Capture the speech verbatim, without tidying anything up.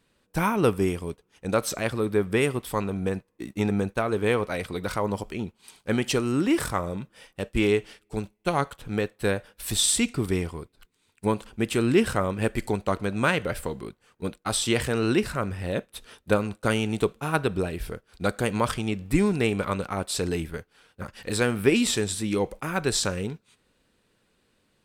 talenwereld. En dat is eigenlijk de wereld van de men- in de mentale wereld eigenlijk. Daar gaan we nog op in. En met je lichaam heb je contact met de fysieke wereld. Want met je lichaam heb je contact met mij bijvoorbeeld. Want als je geen lichaam hebt, dan kan je niet op aarde blijven. Dan kan je, mag je niet deelnemen aan het aardse leven. Nou, er zijn wezens die op aarde zijn